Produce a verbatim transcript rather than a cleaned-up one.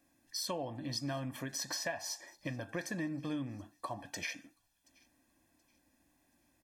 Sawn is known for its success in the Britain in Bloom competition.